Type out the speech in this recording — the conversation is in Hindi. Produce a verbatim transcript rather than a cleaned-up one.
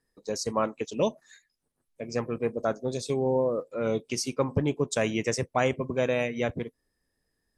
जैसे मान के चलो एग्जाम्पल पे बता देता हूँ, जैसे वो आ, किसी कंपनी को चाहिए, जैसे पाइप वगैरह है या फिर